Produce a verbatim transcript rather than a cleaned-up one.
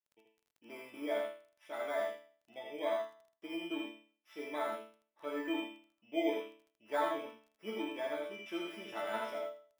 लेंडिया, साराय, महुआ, तेंदू, शेमान, हळडू, बोर, जामुन ही उद्यानांतली चडशीं झाडां आसात.